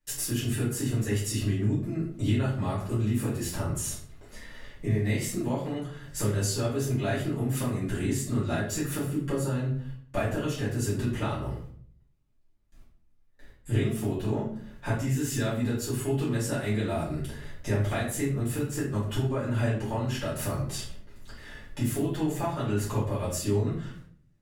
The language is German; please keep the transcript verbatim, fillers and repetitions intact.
zwischen vierzig und sechzig Minuten, je nach Markt- und Lieferdistanz. In den nächsten Wochen soll der Service im gleichen Umfang in Dresden und Leipzig verfügbar sein. Weitere Städte sind in Planung. Ringfoto hat dieses Jahr wieder zur Fotomesse eingeladen, die am dreizehnten und vierzehnten Oktober in Heilbronn stattfand. Die Foto-Fachhandelskooperation